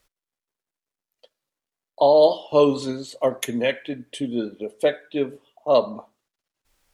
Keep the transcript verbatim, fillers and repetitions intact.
All hoses are connected to the defective hub.